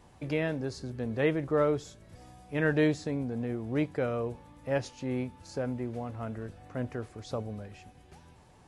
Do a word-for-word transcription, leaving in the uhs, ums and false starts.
Again, this has been David Gross introducing the new Ricoh S G seventy-one hundred printer for sublimation.